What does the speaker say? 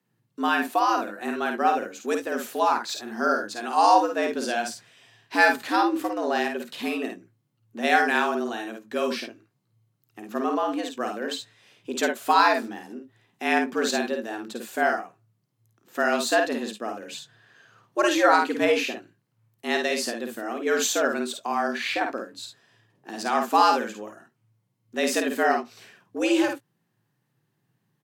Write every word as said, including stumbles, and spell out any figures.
My father and my brothers, with their flocks and herds and all that they possess, have come from the land of Canaan. They are now in the land of Goshen. And from among his brothers he took five men and presented them to Pharaoh. Pharaoh said to his brothers, What is your occupation? And they said to Pharaoh, Your servants are shepherds, as our fathers were. They said to Pharaoh, We have